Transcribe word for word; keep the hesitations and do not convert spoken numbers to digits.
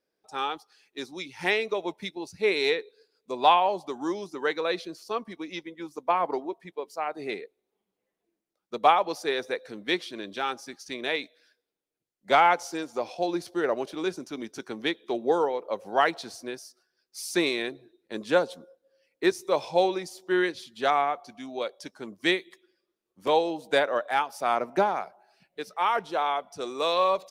times is we hang over people's head the laws, the rules, the regulations. Some people even use the Bible to whip people upside the head. The Bible says that conviction in John sixteen eight, God sends the Holy Spirit, I want you to listen to me, to convict the world of righteousness, sin, and judgment. It's the Holy Spirit's job to do what? To convict those that are outside of God. It's our job to love,